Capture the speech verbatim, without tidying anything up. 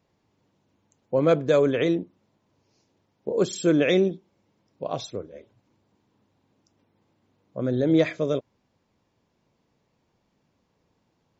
ومبدأ العلم وأس العلم وأصل العلم. ومن لم يحفظ